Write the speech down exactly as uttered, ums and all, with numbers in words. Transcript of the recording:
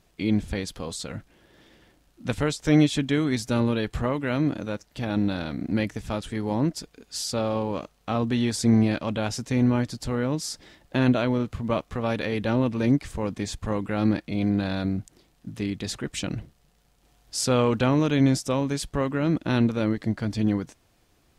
in FacePoster. The first thing you should do is download a program that can um, make the files we want. So I'll be using uh, Audacity in my tutorials, and I will pro provide a download link for this program in um, the description. So download and install this program, and then we can continue with